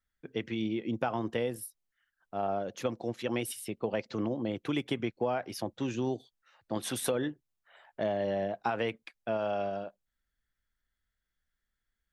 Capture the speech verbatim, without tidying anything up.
Et puis, une parenthèse, euh, tu vas me confirmer si c'est correct ou non, mais tous les Québécois, ils sont toujours dans le sous-sol euh, avec... Euh,